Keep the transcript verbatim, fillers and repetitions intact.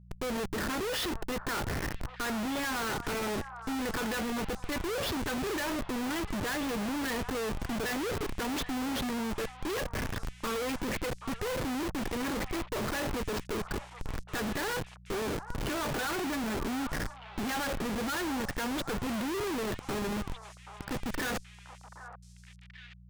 это хороший этап, а для э, именно когда вы на подсветлющем, то вы даже понимаете даже одну эту границу, потому что нужно не цвет, а у этих всех цветов есть, например, у всех плохая цветоскопка. Тогда э, все оправдано, и я вас призываю к тому, чтобы вы думали, э, как раз